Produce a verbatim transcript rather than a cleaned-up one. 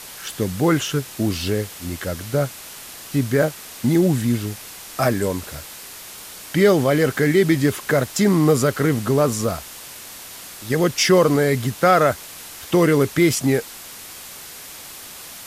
что больше уже никогда тебя не увижу, Аленка. Пел Валерка Лебедев, картинно закрыв глаза. Его черная гитара вторила песне